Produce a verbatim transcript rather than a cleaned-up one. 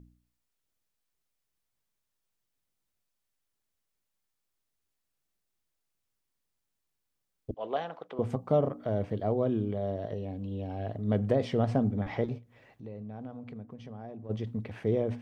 والله انا كنت بفكر آه، في الاول آه، يعني آه، ما ابداش مثلا بمحل، لان انا ممكن ما يكونش معايا البادجت مكفيه